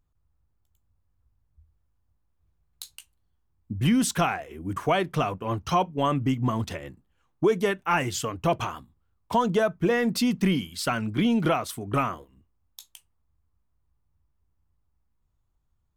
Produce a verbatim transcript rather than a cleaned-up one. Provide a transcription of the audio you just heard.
Blue sky with white cloud on top one big mountain. We get ice on top am. Con get plenty trees and green grass for ground.